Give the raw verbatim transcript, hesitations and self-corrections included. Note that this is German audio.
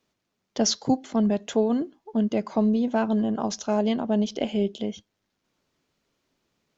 Das Coupe von Bertone und der Kombi waren in Australien aber nicht erhältlich.